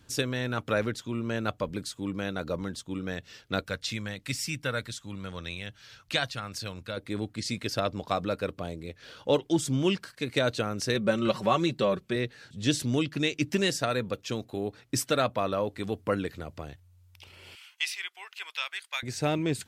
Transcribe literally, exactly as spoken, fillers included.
से में ना प्राइवेट स्कूल में, ना पब्लिक स्कूल में, ना गवर्नमेंट स्कूल में, ना कच्ची में, किसी तरह के स्कूल में वो नहीं है। क्या चांस है उनका कि वो किसी के साथ मुकाबला कर पाएंगे? और उस मुल्क के क्या चांस है बैनुल-अक़वामी तौर पे, जिस मुल्क ने इतने सारे बच्चों को इस तरह पाला हो कि वो पढ़ लिख ना पाएं? इसी रिपोर्ट के मुताबिक पाकिस्तान में